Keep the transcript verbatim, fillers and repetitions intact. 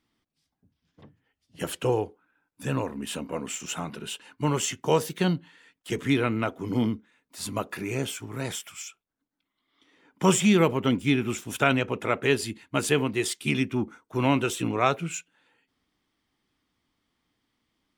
Γι' αυτό δεν όρμησαν πάνω στους άντρες, μόνο σηκώθηκαν και πήραν να κουνούν τις μακριές ουρές τους. Πώς γύρω από τον κύριο τους που φτάνει από τραπέζι μαζεύονται σκύλοι του κουνώντας την ουρά τους?